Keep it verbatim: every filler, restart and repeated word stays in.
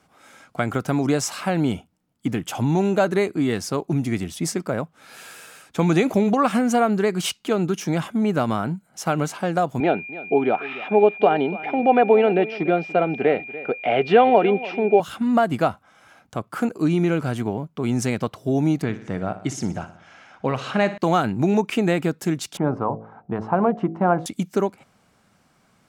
과연 그렇다면 우리의 삶이 이들 전문가들에 의해서 움직여질 수 있을까요? 전문적인 공부를 한 사람들의 그 식견도 중요합니다만 삶을 살다 보면 오히려 아무것도 아닌 평범해 보이는 내 주변 사람들의 그 애정 어린 충고 한마디가 더 큰 의미를 가지고 또 인생에 더 도움이 될 때가 있습니다. 올 한 해 동안 묵묵히 내 곁을 지키면서 내 삶을 지탱할 수 있도록